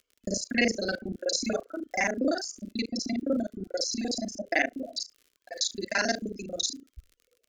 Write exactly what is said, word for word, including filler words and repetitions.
Després de la compressió amb pèrdues, implica sempre una compressió sense pèrdues, explicada a continuació.